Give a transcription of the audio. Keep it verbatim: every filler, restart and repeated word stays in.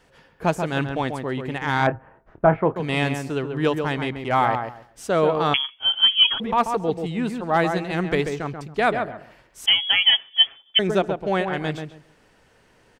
custom endpoints where you can add special commands to the real-time A P I. So um, it's possible to use Horizon and Basejump together. So, brings up a point I mentioned